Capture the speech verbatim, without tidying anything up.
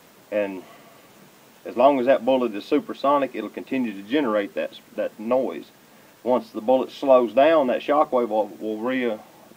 and as long as that bullet is supersonic, it'll continue to generate that that noise. Once the bullet slows down, that shock wave will, will re